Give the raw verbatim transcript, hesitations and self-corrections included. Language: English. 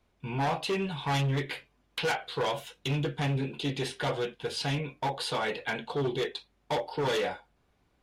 Martin Heinrich Klaproth independently discovered the same oxide and called it "ochroia".